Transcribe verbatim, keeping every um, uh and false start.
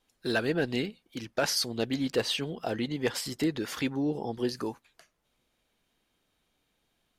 La même année, il passe son habilitation à l'université de Fribourg-en-Brisgau.